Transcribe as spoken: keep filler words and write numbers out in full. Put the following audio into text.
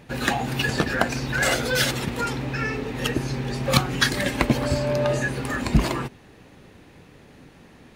Call this address. This is Bobby Santos. This is the person.